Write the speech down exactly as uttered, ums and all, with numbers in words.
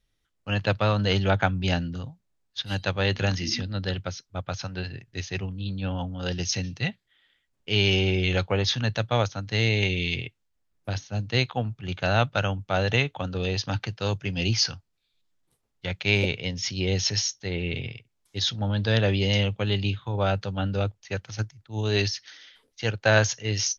Una etapa donde él va cambiando. Es una etapa de transición donde él pas- va pasando de, de ser un niño a un adolescente, eh, la cual es una etapa bastante, bastante complicada para un padre cuando es más que todo primerizo, ya que en sí es este, es un momento de la vida en el cual el hijo va tomando ac- ciertas actitudes, ciertas,